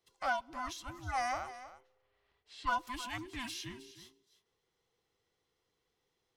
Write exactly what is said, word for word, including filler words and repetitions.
our personal love, selfish ambitions,